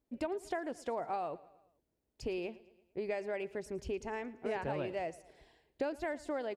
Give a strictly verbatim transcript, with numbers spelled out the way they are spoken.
don't start a store. Oh, tea. Are you guys ready for some tea time? I'm yeah. gonna tell you this. Don't start a store like